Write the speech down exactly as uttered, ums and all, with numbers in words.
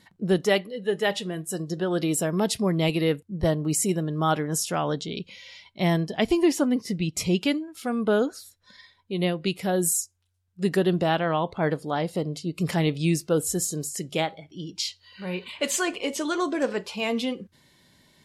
The de- the detriments and debilities are much more negative than we see them in modern astrology. And I think there's something to be taken from both, you know, because the good and bad are all part of life, and you can kind of use both systems to get at each. Right. It's like, it's a little bit of a tangent,